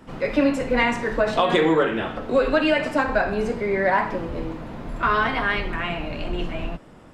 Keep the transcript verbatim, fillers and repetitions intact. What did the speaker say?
Can we? T can I ask your question? Okay, now? We're ready now. What, what do you like to talk about, music or your acting? And uh, I, I, anything.